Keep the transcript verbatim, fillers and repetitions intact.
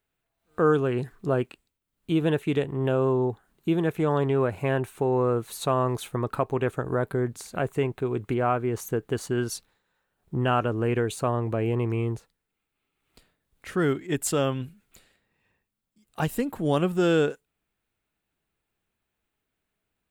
early. Like, even if you didn't know, even if you only knew a handful of songs from a couple different records, I think it would be obvious that this is not a later song by any means. True. It's, um, I think one of the,